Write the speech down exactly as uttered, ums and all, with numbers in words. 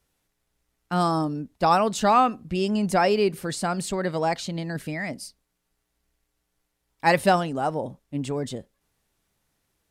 um, Donald Trump being indicted for some sort of election interference at a felony level in Georgia.